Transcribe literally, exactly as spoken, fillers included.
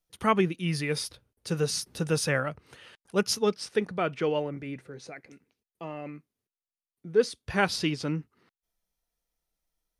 it's probably the easiest to this to this era. Let's let's think about Joel Embiid for a second. Um, this past season,